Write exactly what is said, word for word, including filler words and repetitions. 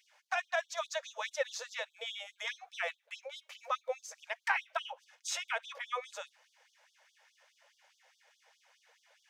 单单就这个违建的事件，你两百零一平方公尺给它盖到七百多平方公尺，